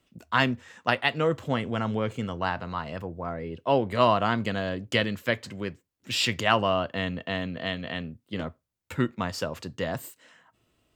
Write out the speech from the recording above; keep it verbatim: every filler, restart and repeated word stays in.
I'm like at no point when I'm working in the lab am I ever worried, oh God, I'm gonna get infected with Shigella and and and and you know poop myself to death.